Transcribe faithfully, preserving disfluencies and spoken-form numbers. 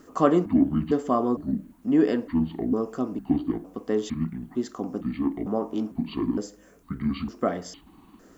According to the farmer group, new entrants are welcome because they are potentially increased competition among input sellers, reducing price.